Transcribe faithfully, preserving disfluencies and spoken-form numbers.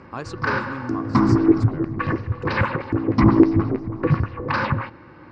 I suppose we must, said the Sparrow.